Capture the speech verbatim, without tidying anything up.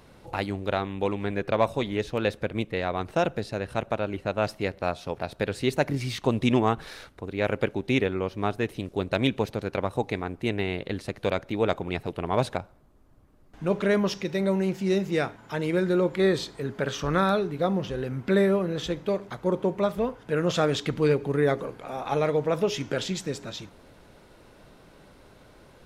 Hay un gran volumen de trabajo y eso les permite avanzar pese a dejar paralizadas ciertas obras. Pero si esta crisis continúa, podría repercutir en los más de cincuenta mil puestos de trabajo que mantiene el sector activo en la Comunidad Autónoma Vasca. No creemos que tenga una incidencia a nivel de lo que es el personal, digamos, el empleo en el sector a corto plazo, pero no sabes qué puede ocurrir a, a, a largo plazo si persiste esta situación.